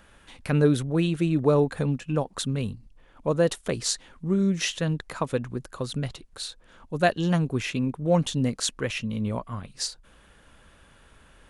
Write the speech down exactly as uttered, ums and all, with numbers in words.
Can those wavy, well-combed locks mean, or that face, rouged and covered with cosmetics, or that languishing, wanton expression in your eyes?